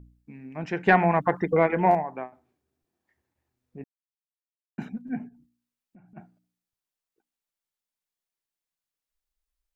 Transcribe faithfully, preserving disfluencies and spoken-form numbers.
Mm, Non cerchiamo una particolare moda.